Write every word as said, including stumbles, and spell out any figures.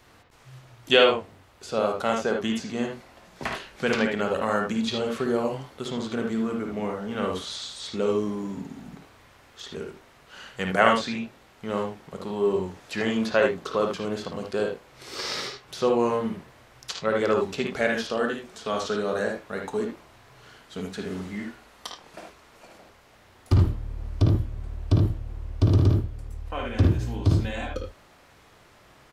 Yo, it's uh, Concept Beats again. Gonna make another R and B joint for y'all. This one's gonna be a little bit more, you know, slow, slow, and bouncy. You know, like a little dream type club joint or something like that. So um, I already got a little kick pattern started, so I'll show y'all that right quick. So I'm gonna take it over here. Probably gonna have this little snap.